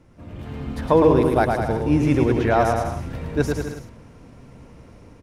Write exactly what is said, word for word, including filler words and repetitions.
Totally flexible, easy to adjust. This